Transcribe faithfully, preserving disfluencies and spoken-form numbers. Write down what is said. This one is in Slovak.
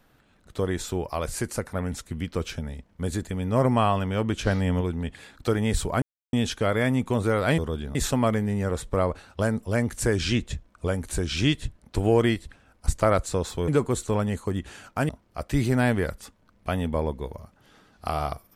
ktorí sú ale srdcakramensky vytočení medzi tými normálnymi, obyčajnými ľuďmi, ktorí nie sú ani nečkári, ani konzervatívni, ani rodinu. Ani somariny nerozpráva, len, len chce žiť. Len chce žiť, tvoriť a starať sa o svoju. Do kostola nechodí. Ani... A tých je najviac, pani Balogová. A